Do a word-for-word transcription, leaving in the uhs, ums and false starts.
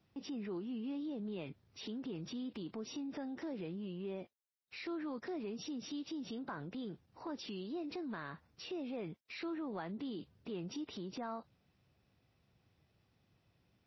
进入预约页面，请点击底部新增个人预约，输入个人信息进行绑定，获取验证码，确认，输入完毕，点击提交。